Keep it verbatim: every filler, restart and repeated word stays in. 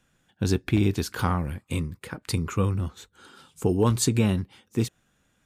has appeared as Kara in Captain Kronos, for once again this